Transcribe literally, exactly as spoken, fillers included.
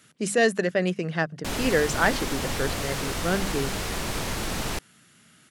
He says that if anything happened to Peters, I should be the first man he would run to.